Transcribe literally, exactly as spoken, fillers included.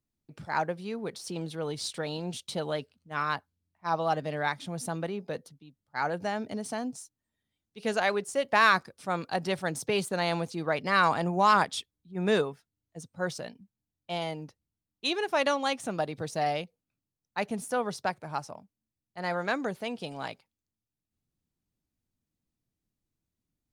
proud of you, which seems really strange to like not have a lot of interaction with somebody, but to be proud of them in a sense. Because I would sit back from a different space than I am with you right now and watch you move as a person. And even if I don't like somebody per se, I can still respect the hustle. And I remember thinking like,